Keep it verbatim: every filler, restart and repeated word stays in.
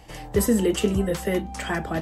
This is literally the third tripod